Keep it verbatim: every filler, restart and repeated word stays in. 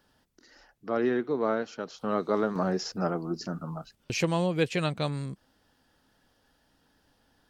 Բարերեկով, այ շատ շնորհակալ եմ այս հնարավորության համար։ Շմամո վերջին անգամ